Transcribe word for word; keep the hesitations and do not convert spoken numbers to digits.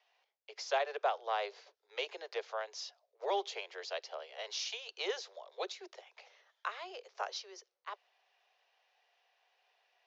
excited about life, making a difference, world changers, I tell you. And she is one. What do you think? I thought she was ab-